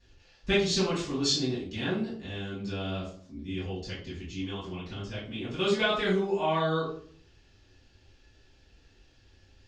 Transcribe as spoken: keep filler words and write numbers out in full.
Thank you so much for listening again, and uh, the whole techdiff at Gmail if you want to contact me. And for those of you out there who are